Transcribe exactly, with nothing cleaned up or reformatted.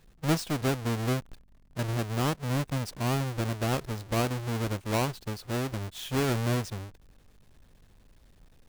Mister Dudley looked, and had not Nathan's arm been about his body he would have lost his hold in sheer amazement.